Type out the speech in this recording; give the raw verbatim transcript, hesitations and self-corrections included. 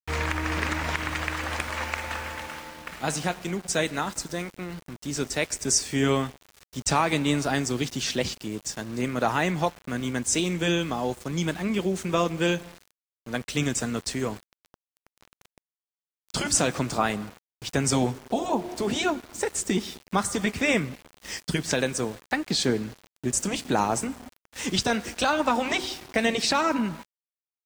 Also ich hatte genug Zeit nachzudenken und dieser Text ist für die Tage, in denen es einem so richtig schlecht geht, an denen man daheim hockt, man niemand sehen will, man auch von niemand angerufen werden will und dann klingelt es an der Tür. Trübsal kommt rein. Ich dann so, oh, du hier, setz dich, mach's dir bequem. Trübsal dann so, Dankeschön, willst du mich blasen? Ich dann, klar, warum nicht, kann ja nicht schaden.